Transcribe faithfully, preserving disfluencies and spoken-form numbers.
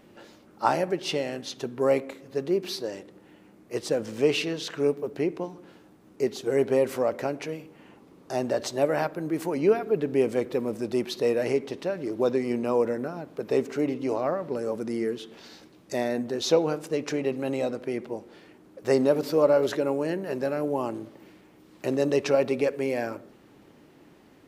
I have a chance to break the deep state. It's a vicious group of people. It's very bad for our country, and that's never happened before. You happen to be a victim of the deep state, I hate to tell you, whether you know it or not, but they've treated you horribly over the years, and so have they treated many other people. They never thought I was going to win, and then I won. And then they tried to get me out.